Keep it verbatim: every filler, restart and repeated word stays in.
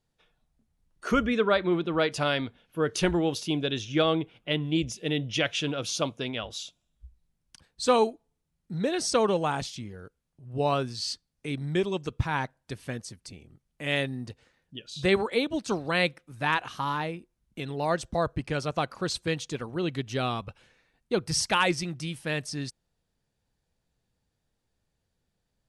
Could be the right move at the right time for a Timberwolves team that is young and needs an injection of something else. So Minnesota last year was a middle-of-the-pack defensive team, and yes, they were able to rank that high in large part because I thought Chris Finch did a really good job, you know, disguising defenses.